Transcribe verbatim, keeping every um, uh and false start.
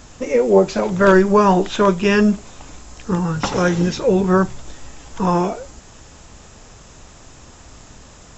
it works out very well. So again, uh, sliding this over, uh,